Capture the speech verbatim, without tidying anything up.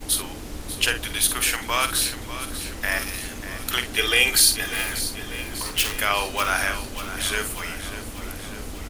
So check the description box and click the links and then go check out what I have reserved for you.